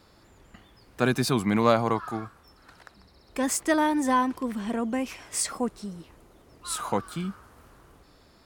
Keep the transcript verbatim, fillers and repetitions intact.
Tady ty jsou z minulého roku. Kastelán zámku v Hrobech z Chotí. Z Chotí?